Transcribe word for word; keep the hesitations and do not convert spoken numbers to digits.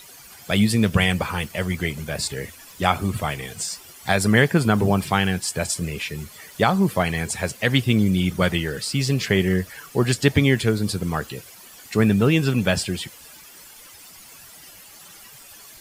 by using the brand behind every great investor, Yahoo Finance. As America's number one finance destination, Yahoo Finance has everything you need, whether you're a seasoned trader or just dipping your toes into the market. Join the millions of investors who